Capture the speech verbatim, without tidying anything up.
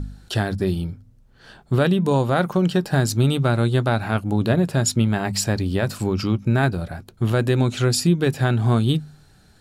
کرده ایم. ولی باور کن که تضمینی برای برحق بودن تصمیم اکثریت وجود ندارد و دموکراسی به تنهایی